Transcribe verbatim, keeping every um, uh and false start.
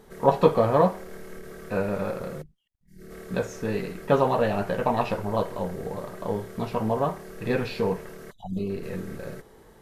رحت القاهرة. آه، بس كذا مرة، يعني تقريبا عشر مرات أو أو اتناشر مرة غير الشغل. يعني